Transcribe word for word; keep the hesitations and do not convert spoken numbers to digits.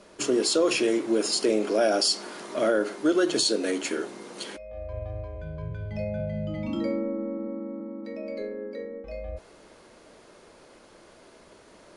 associate with stained glass are religious in nature.